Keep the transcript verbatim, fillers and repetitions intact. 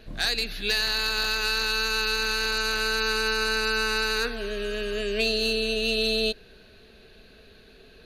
ألف لام